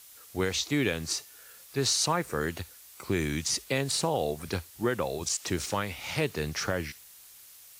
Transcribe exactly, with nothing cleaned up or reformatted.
where students deciphered clues and solved riddles to find hidden treasure.